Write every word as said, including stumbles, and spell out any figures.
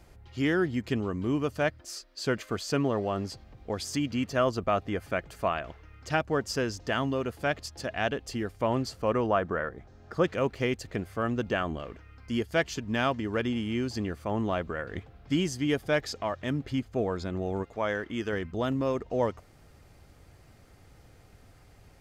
Here you can remove effects, search for similar ones, or see details about the effect file. Tap where it says Download Effect to add it to your phone's photo library. Click OK to confirm the download. The effect should now be ready to use in your phone library. These V F X are M P fours and will require either a blend mode or a